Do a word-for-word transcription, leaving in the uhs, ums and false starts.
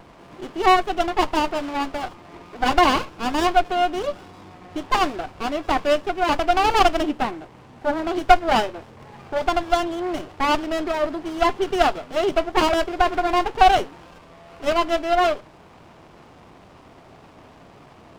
ඉතිහාස ගැන කතා කරනවාට වඩා අනාගතයේදී හිතන්න. අනිත් අපේක්ෂකව අටගෙනාම අරගෙන හිතන්න. කොහොම හිතපු අයද? කොතනද දැන් ඉන්නේ? පාර්ලිමේන්තුවේ අවුරුදු කීයක් හිටියද? ඒ හිතපු කාලය ඇතුළත අපිට මොනවද කරේ? ඒ වගේ දේවල්